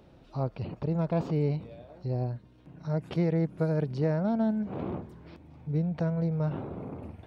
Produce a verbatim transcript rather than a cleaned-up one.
Oke, terima kasih. Ya. Akhiri perjalanan bintang lima.